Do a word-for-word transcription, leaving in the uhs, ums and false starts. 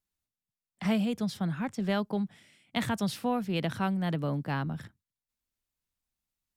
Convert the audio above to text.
Hij heet ons van harte welkom en gaat ons voor via de gang naar de woonkamer.